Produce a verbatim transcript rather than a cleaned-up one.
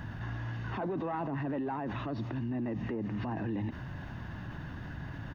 I would rather have a live husband than a dead violin.